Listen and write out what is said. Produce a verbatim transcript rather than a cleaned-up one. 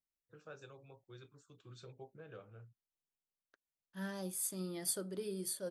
fazendo alguma coisa para o futuro ser um pouco melhor, né? Ai, sim, é sobre isso.